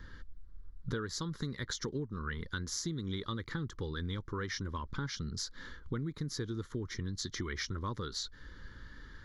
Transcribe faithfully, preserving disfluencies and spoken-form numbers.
There is something extraordinary and seemingly unaccountable in the operation of our passions when we consider the fortune and situation of others.